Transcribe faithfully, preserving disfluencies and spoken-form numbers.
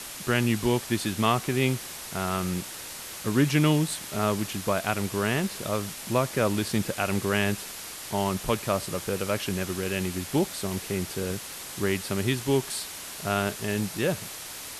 brand new book. This is Marketing. Um, Originals, uh, which is by Adam Grant. I like uh, listening to Adam Grant on podcasts that I've heard. I've actually never read any of his books, so I'm keen to read some of his books. Uh, and yeah,